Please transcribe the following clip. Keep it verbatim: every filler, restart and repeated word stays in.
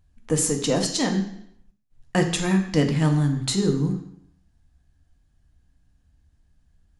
The suggestion attracted Helen too.